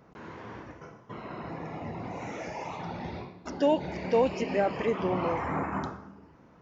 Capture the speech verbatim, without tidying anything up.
Кто кто тебя придумал?